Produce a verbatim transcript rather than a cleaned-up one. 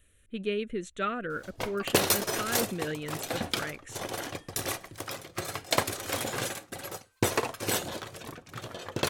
He gave his daughter a portion of five millions of francs.